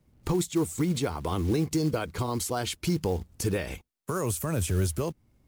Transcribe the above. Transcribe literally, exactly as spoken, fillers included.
Post your free job on linkedin dot com slash people today. Burrow's furniture is built